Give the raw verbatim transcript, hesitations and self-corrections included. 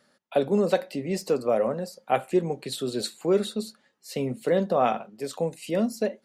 Algunos activistas varones afirman que sus esfuerzos se enfrentan a desconfianza